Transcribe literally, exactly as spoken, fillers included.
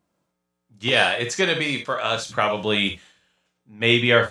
Yeah, it's going to be for us probably maybe our